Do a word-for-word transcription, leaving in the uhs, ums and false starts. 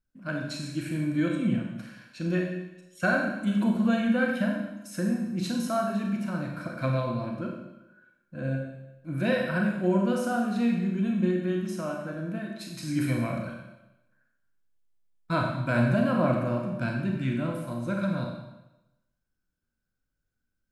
Hani çizgi film diyorsun ya. Şimdi sen ilkokula giderken senin için sadece bir tane ka- kanal vardı. Ee, Ve hani orada sadece günün be- belli saatlerinde çi- çizgi film vardı. Ha, bende ne vardı abi? Bende birden fazla kanal.